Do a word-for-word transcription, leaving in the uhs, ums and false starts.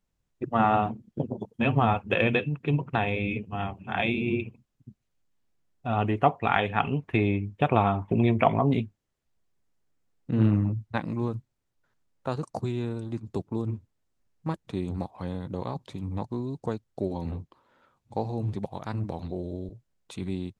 Nhưng mà nếu mà để đến cái mức này mà phải uh, detox lại hẳn thì chắc là cũng nghiêm trọng lắm nhỉ. Ừ, nặng luôn. Tao thức khuya liên tục luôn. Mắt thì mỏi, đầu óc thì nó cứ quay cuồng. Có hôm thì bỏ ăn bỏ ngủ chỉ vì